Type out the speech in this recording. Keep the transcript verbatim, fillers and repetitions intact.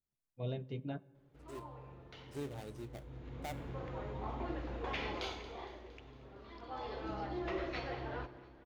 বলেন ঠিক না? জি জি ভাই, জি ভাই। তার